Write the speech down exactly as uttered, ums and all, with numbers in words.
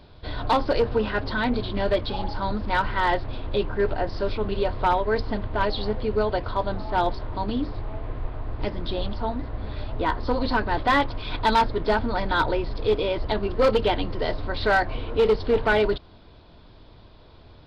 Also, if we have time, did you know that James Holmes now has a group of social media followers, sympathizers, if you will, that call themselves homies, as in James Holmes? Yeah, so we'll be talking about that. And last but definitely not least, it is, and we will be getting to this for sure, it is Food Friday, which